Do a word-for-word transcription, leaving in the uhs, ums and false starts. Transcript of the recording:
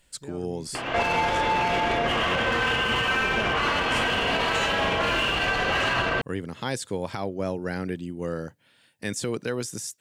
schools. Or even a high school, how well-rounded you were. And so there was this